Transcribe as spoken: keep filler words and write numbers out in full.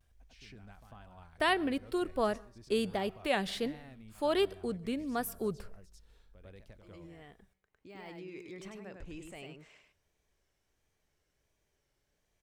তার মৃত্যুর পর এই দায়িত্বে আসেন Farid Uddin Masud. Yeah, you, you're talking about pacing.